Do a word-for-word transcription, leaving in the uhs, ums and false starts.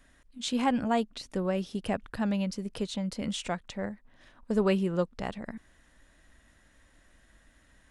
She hadn't liked the way he kept coming into the kitchen to instruct her, or the way he looked at her.